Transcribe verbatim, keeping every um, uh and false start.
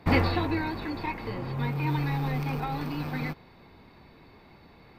It's Shelby Rose from Texas. My family and I want to thank all of you for your